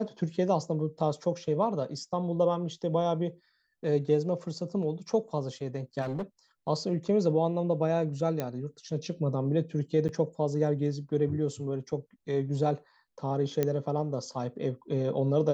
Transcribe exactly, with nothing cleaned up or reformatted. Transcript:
Türkiye'de aslında bu tarz çok şey var da İstanbul'da ben işte bayağı bir e, gezme fırsatım oldu. Çok fazla şeye denk geldim. Aslında ülkemiz de bu anlamda bayağı güzel yani. Yurt dışına çıkmadan bile Türkiye'de çok fazla yer gezip görebiliyorsun. Böyle çok e, güzel tarihi şeylere falan da sahip. Ev, e, onları da